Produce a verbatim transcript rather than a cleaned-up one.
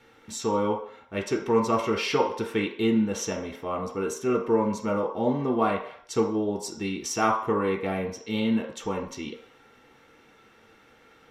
soil. They took bronze after a shock defeat in the semi-finals, but it's still a bronze medal on the way towards the South Korea Games in twenty